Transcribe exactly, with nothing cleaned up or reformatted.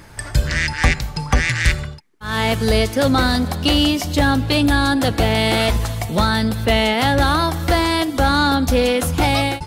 Five little monkeys jumping on the bed. One fell off and bumped his head.